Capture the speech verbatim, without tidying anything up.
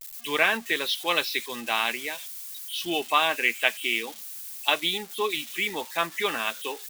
Durante la scuola secondaria, suo padre Takeo ha vinto il primo campionato